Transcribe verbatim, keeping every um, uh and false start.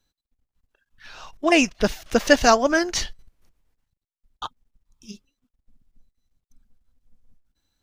Wait, the the Fifth Element?